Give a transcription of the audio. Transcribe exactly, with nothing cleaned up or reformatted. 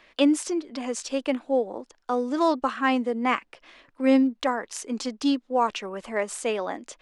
Instant it has taken hold, a little behind the neck, Grim darts into deep water with her assailant,